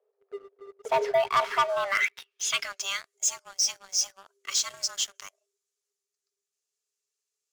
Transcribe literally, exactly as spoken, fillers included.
Cette rue Alfred Neymarck, cinquante et un, zéro zéro zéro à Châlons-en-Champagne.